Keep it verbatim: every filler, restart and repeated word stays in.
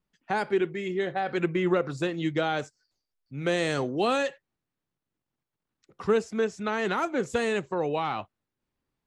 Happy to be here. Happy to be representing you guys. Man, what Christmas night? And I've been saying it for a while.